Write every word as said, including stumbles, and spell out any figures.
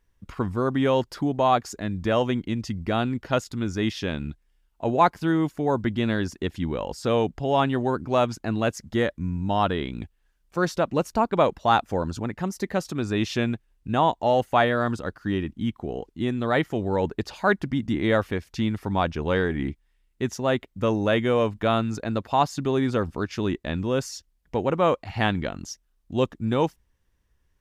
proverbial toolbox and delving into gun customization. A walkthrough for beginners, if you will. So pull on your work gloves and let's get modding. First up, let's talk about platforms. When it comes to customization, not all firearms are created equal. In the rifle world, it's hard to beat the A R fifteen for modularity. It's like the Lego of guns, and the possibilities are virtually endless. But what about handguns? Look no